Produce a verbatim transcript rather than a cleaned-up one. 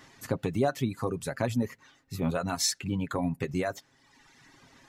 pediatrii i chorób zakaźnych związana z kliniką pediatrii.